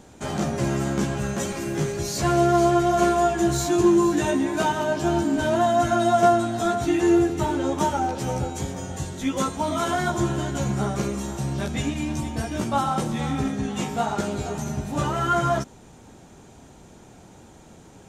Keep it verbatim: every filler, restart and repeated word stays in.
Seul sous les nuages, ne crains-tu pas l'orage? Tu reprendras la route demain, j'habite à deux pas du rivage.